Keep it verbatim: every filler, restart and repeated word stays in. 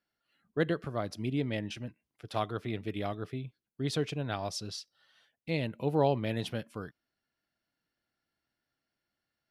Red Dirt provides media management, photography and videography, research and analysis, and overall management for